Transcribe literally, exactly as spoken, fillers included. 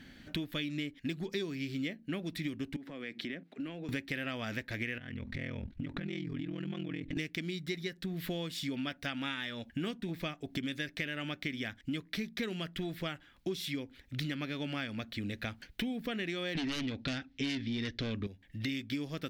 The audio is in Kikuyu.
tuba-ini niguo iyo hihinye no gutiri undu tuba wekire no guthekerera wathekagirira nyoka iyo nyoka ni ihurirwo ni manguri nekeminjeria tuba ucio mata mayo no tuba ukimethekerera makiria nyoka ikeruma tuba ucio nginya magego mayo makiuneka tuba nirio werire nyoka ithire tondu ndingi uhota